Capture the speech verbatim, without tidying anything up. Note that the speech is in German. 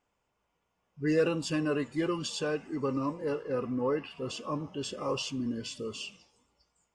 Während seiner Regierungszeit übernahm er erneut das Amt des Außenministers.